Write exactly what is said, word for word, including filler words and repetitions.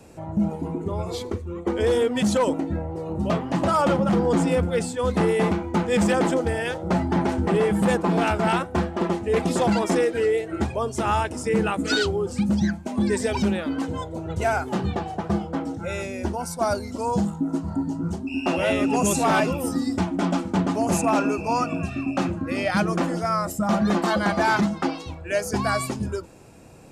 Et Micho, bon, nous avons aussi l'impression de deuxième journée, des fêtes rares, et qui sont pensées de bonne ça, qui c'est la fête de rose, deuxième journée. Yeah. Et bonsoir Rigo, ouais, et bonsoir Haïti, bonsoir le monde, et à l'occurrence le Canada, les États-Unis, le